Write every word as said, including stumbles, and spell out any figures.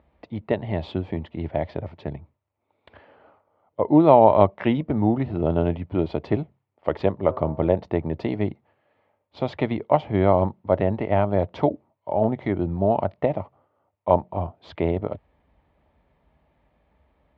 i den her sydfynske iværksætterfortælling. Og udover at gribe mulighederne, når de byder sig til, for eksempel at komme på landsdækkende tv, så skal vi også høre om, hvordan det er at være to og ovenikøbet mor og datter om at skabe